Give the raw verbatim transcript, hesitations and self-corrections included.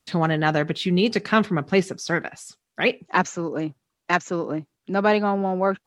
to one another, but you need to come from a place of service, right? Absolutely. Absolutely. Nobody going to want to work